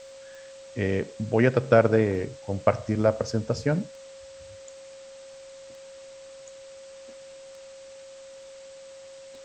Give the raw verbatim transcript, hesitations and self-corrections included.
Eh, voy a tratar de compartir la presentación.